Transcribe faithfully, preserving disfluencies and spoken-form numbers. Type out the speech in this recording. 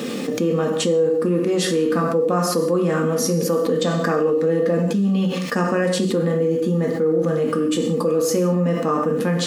Des matchs clubeșvi Campobasso Boiano simzott Giancarlo Bragantini, ca paracitul nemeritimet per uvene crucet in Colosseum me papën Francesco